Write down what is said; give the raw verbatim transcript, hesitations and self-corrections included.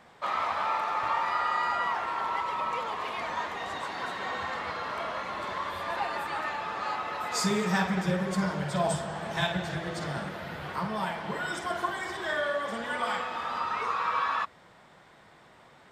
See, it happens every time. It's awesome. It happens every time. I'm like, where's my crazy girls? And you're like,